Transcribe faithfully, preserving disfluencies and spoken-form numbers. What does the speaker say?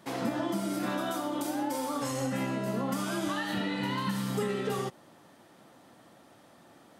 We don't